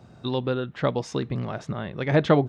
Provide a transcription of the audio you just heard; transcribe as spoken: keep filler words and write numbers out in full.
a little bit of trouble sleeping last night. Like I had trouble